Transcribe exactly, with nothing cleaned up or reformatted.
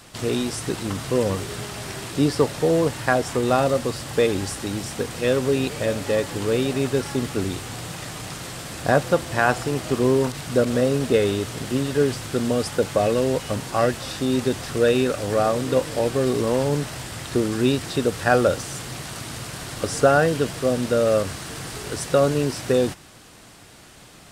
placed in front. This hall has a lot of space, is airy and decorated simply. After passing through the main gate, visitors must follow an arched trail around the overlawn to reach the palace. Aside from the stunning staircase,